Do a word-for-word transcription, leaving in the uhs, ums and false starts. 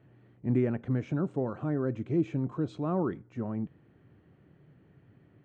Indiana Commissioner for Higher Education Chris Lowry joined